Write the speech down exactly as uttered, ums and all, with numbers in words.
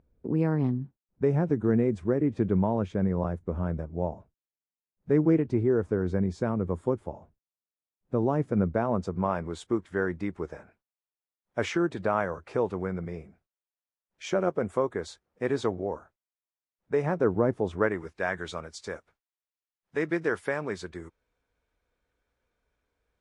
We are in. They have the grenades ready to demolish any life behind that wall. They waited to hear if there is any sound of a footfall. The life and the balance of mind was spooked very deep within. Assured to die or kill to win the mean. Shut up and focus, it is a war. They had their rifles ready with daggers on its tip. They bid their families adieu.